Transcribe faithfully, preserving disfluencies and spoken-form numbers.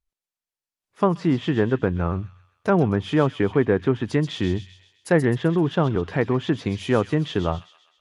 放弃是人的本能，但我们需要学会的就是坚持。在人生路上有太多事情需要坚持了。